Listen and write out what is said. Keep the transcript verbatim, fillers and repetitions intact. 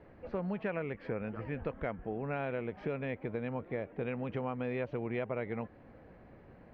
Son muchas las lecciones en distintos campos. Una de las lecciones es que tenemos que tener mucho más medidas de seguridad para que no